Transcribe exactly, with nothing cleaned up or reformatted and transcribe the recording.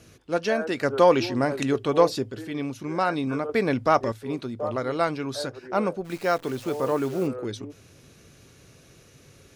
La gente, i cattolici, ma anche gli ortodossi e perfino i musulmani, non appena il Papa ha finito di parlare all'Angelus, hanno pubblicato le sue parole ovunque su